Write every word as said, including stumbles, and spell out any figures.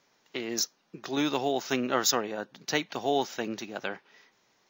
is glue the whole thing, or sorry, uh, tape the whole thing together